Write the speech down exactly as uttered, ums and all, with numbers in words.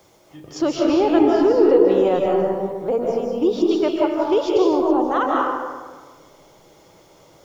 zur schweren Sünde werden, wenn sie wichtige Verpflichtungen vernachlässigen.